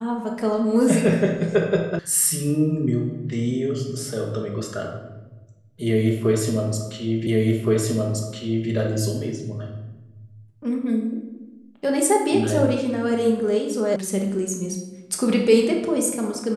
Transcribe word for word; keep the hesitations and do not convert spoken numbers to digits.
aquela música. Sim, meu Deus do céu, eu também gostava. E aí foi assim uma música que, e aí foi assim uma música que viralizou mesmo, né? Uhum. Eu nem sabia que a Né? original era em inglês ou era por ser inglês mesmo. Descobri bem depois que a música